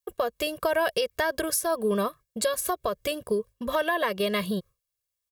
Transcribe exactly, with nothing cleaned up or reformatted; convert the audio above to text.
ପତିଙ୍କର ଏତାଦୃଶ ଗୁଣ ଯଶପତିଙ୍କୁ ଭଲ ଲାଗେ ନାହିଁ।